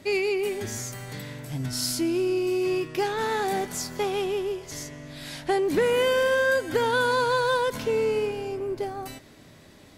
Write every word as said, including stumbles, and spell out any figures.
and see God's face and build the